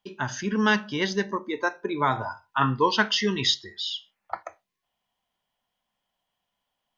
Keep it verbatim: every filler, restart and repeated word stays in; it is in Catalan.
afirma que és de propietat privada, amb dos accionistes.